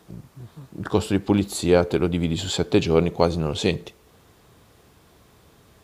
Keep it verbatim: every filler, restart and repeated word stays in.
il costo di pulizia te lo dividi su sette giorni, quasi non lo senti.